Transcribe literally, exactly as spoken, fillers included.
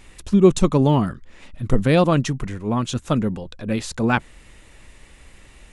Pluto took alarm and prevailed on Jupiter to launch a thunderbolt at Aesculapius.